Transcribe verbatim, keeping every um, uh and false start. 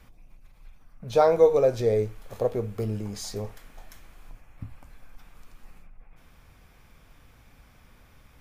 Django con la J, è proprio bellissimo.